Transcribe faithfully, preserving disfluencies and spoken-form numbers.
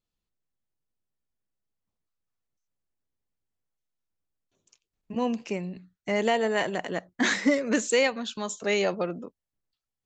ممكن. آه، لا لا لا لا لا. بس هي مش مصرية برضو.